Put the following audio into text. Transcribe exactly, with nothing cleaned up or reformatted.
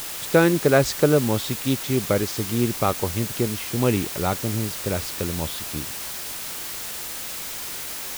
ہندوستٲنی کلاسیکل موسیقی چھِ برصغیر پاک و ہند کٮ۪ن شمٲلی علاقن ہٕنٛز کلاسیکل موسیقی۔